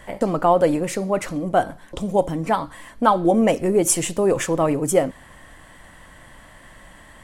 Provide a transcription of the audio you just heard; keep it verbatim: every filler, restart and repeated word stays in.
这么高的一个生活成本，通货膨胀，那我每个月其实都有收到邮件。